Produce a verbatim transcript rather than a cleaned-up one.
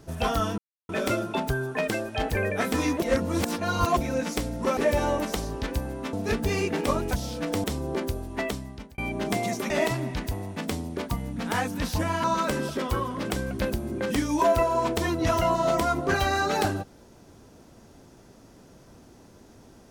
thunder. As we hear with fabulous tales, the people touch. We kiss again as the shower shone. You open your umbrella.